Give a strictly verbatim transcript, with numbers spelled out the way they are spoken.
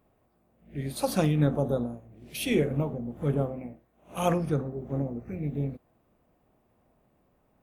ဒီဆက်ဆံရေးနဲ့ပတ်သက်လာအရှိရအနောက်ကမခွဲကြဘဲနဲ့အားလုံးကျွန်တော်တို့ဘယ်လိုလဲပြင်နေတယ်